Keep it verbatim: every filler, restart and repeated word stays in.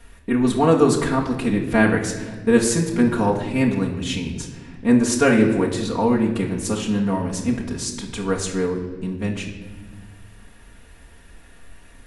It was one of those complicated fabrics that have since been called handling machines, and the study of which has already given such an enormous impetus to terrestrial invention.